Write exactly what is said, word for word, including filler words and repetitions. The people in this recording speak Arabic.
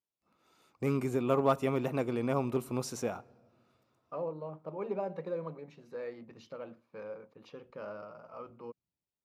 ننجز الاربع ايام اللي احنا جليناهم دول في نص ساعه. اه والله. طب قول لي بقى انت كده يومك بيمشي ازاي؟ بتشتغل في في الشركه او الدور؟